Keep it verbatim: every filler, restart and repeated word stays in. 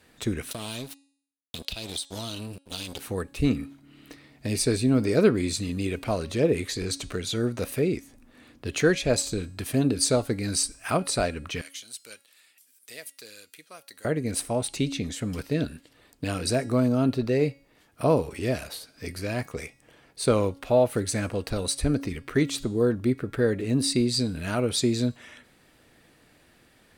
two to five, and Titus one, nine to fourteen. And he says, you know, the other reason you need apologetics is to preserve the faith. The church has to defend itself against outside objections, but they have to. People have to guard against false teachings from within. Now, is that going on today? Oh, yes, exactly. So Paul, for example, tells Timothy to preach the word, be prepared in season and out of season.